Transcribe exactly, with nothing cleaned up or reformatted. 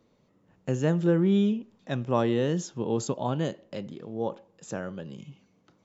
exemplary employers were also honoured at the award ceremony